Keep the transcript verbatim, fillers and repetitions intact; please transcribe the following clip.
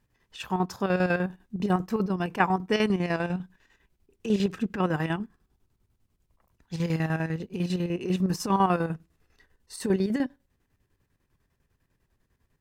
Je rentre euh, bientôt dans ma quarantaine et, euh, et j'ai plus peur de rien. J'ai, euh, et, j'ai- et je me sens euh, solide.